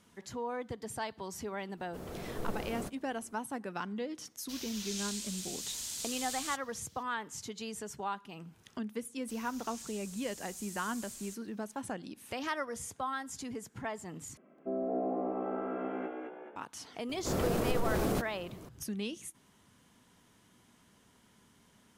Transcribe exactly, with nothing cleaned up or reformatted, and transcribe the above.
toward the disciples who were in the boat. Aber er ist über das Wasser gewandelt zu den Jüngern im Boot. And you know, they had a response to Jesus walking. Und wisst ihr, sie haben darauf reagiert, als sie sahen, dass Jesus übers Wasser lief. They had a response to his presence. Initially, they were afraid. Zunächst